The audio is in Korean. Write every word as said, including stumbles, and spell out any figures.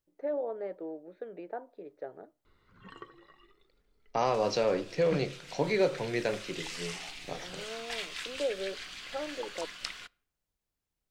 이태원에도 무슨 리단길 있잖아? 아, 맞아. 이태원이, 거기가 경리단 길이지. 맞아. 아, 근데 왜 사람들이 다